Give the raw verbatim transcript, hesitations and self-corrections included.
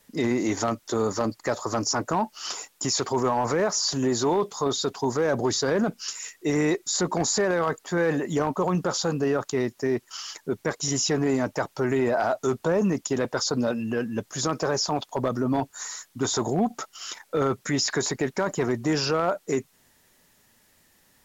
et, et vingt, vingt-quatre, vingt-cinq ans, qui se trouvaient à Anvers. Les autres se trouvaient à Bruxelles. Et ce qu'on sait à l'heure actuelle, il y a encore une personne d'ailleurs qui a été perquisitionnée et interpellée à Eupen, et qui est la personne la, la, la plus intéressante probablement de ce groupe, euh, puisque c'est quelqu'un qui avait déjà été